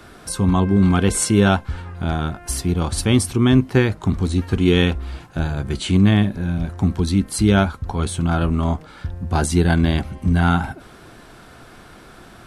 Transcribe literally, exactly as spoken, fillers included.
svom albumu Maresija svirao sve instrumente, kompozitor je većine kompozicija koje su naravno bazirane na